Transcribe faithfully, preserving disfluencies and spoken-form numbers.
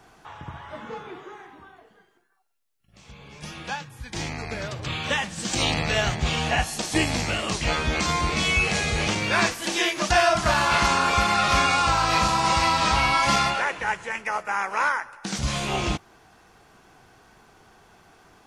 That's the jingle bell. That's the jingle bell. That's the jingle bell. That's the jingle bell rock. That's the jingle bell rock.